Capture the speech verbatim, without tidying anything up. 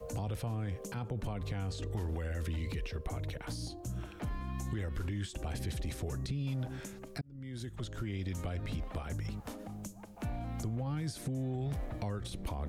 Spotify, Apple Podcasts, or wherever you get your podcasts. We are produced by fifty fourteen, and the music was created by Pete Bybee. The Wise Fool Arts Podcast